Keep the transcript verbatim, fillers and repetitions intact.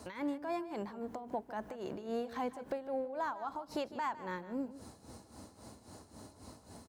นะอันนี้ก็ยังเห็นทำตัวปกติดีใครจะไปรู้ล่ะว่าเขาคิดแบบนั้น